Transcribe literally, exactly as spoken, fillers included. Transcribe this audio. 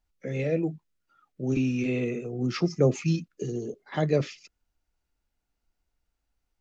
عياله ويشوف لو في حاجه في